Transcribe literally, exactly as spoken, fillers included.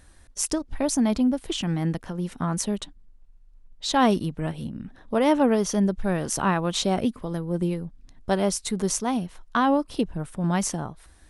Still personating the fisherman, the Caliph answered, "Shaykh Ibrahim, whatever is in the purse I will share equally with you, but as to the slave, I will keep her for myself."